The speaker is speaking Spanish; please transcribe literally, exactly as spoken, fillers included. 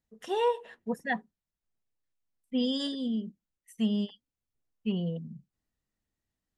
¿Qué? O sea, sí, sí, sí.